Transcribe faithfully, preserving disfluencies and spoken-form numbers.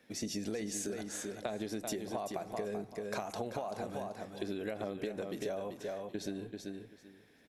游戏其实类似，类似，当然就是简化版跟卡通化他们，就是让他们变得比较，就是就是。